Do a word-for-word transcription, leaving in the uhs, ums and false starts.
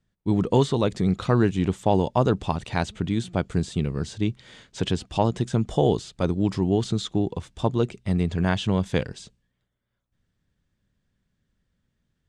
We would also like to encourage you to follow other podcasts produced by Princeton University, such as Politics and Polls by the Woodrow Wilson School of Public and International Affairs.